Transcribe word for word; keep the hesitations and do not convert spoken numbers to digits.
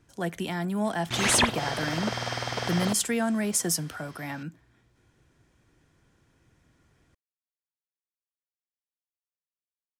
like the annual F G C gathering, the Ministry on Racism program,